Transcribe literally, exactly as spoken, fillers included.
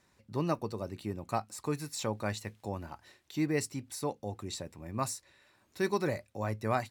どんなことができるのか少しずつ紹介していくコーナー、キューベース Tips をお送りしたいと思います。ということで、お相手は